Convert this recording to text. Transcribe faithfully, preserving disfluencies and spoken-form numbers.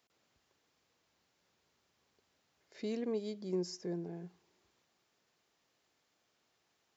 фильм единственная